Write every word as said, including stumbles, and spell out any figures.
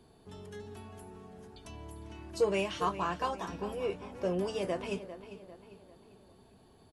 作为豪华高档公寓，本物业的配